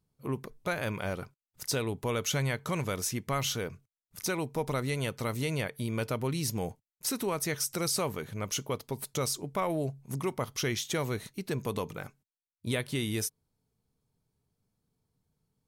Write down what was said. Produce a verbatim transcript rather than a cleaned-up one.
lub P M R w celu polepszenia konwersji paszy, w celu poprawienia trawienia i metabolizmu, w sytuacjach stresowych, np. podczas upału, w grupach przejściowych i tym podobne. Jakie jest